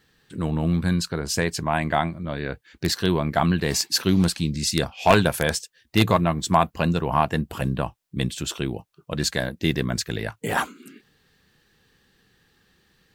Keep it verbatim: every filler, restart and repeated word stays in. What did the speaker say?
Nogle unge mennesker, der sagde til mig en gang, når jeg beskriver en gammeldags skrivemaskine, de siger, hold dig fast, det er godt nok en smart printer, du har, den printer, mens du skriver. Og det, skal, det er det, man skal lære. Ja.